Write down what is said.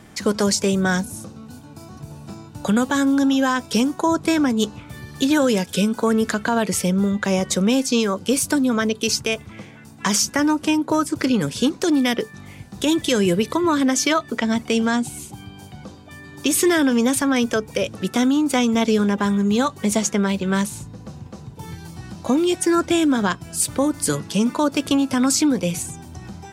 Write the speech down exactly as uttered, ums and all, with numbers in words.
仕事をしています。この番組は健康をテーマに医療や健康に関わる専門家や著名人をゲストにお招きして明日の健康づくりのヒントになる元気を呼び込むお話を伺っています。リスナーの皆様にとってビタミン剤になるような番組を目指してまいります。今月のテーマはスポーツを健康的に楽しむです。